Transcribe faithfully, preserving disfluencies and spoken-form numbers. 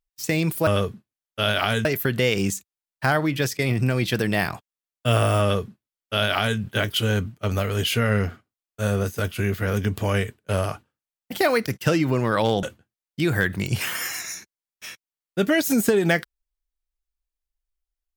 same flight uh, uh, I, for days. How are we just getting to know each other now? Uh, I, I actually, I'm not really sure. Uh, that's actually a fairly good point. Uh, I can't wait to kill you when we're old. You heard me. The person sitting next